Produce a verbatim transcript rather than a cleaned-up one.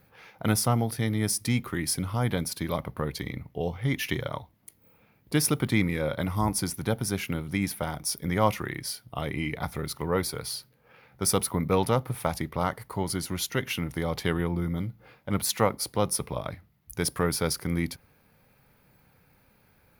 and a simultaneous decrease in high-density lipoprotein, or H D L. Dyslipidemia enhances the deposition of these fats in the arteries, that is atherosclerosis. The subsequent buildup of fatty plaque causes restriction of the arterial lumen and obstructs blood supply. This process can lead to